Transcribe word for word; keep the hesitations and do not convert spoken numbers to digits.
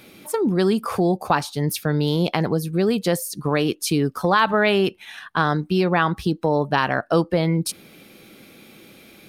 Some really cool questions for me. And it was really just great to collaborate, um, be around people that are open to